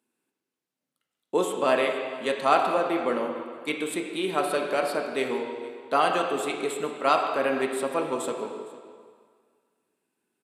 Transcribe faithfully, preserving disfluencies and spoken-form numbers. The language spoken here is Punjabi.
ਉਸ ਬਾਰੇ ਯਥਾਰਥਵਾਦੀ ਬਣੋ ਕਿ ਤੁਸੀਂ ਕੀ ਹਾਸਲ ਕਰ ਸਕਦੇ ਹੋ ਤਾਂ ਜੋ ਤੁਸੀਂ ਇਸ ਨੂੰ ਪ੍ਰਾਪਤ ਕਰਨ ਵਿੱਚ ਸਫਲ ਹੋ ਸਕੋ।